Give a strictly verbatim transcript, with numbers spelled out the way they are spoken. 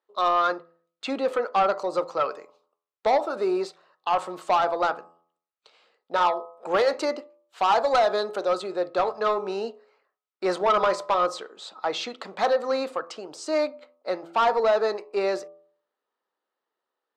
on two different articles of clothing. Both of these are from five eleven. Now, granted, five eleven, for those of you that don't know me, is one of my sponsors. I shoot competitively for Team SIG, and five eleven is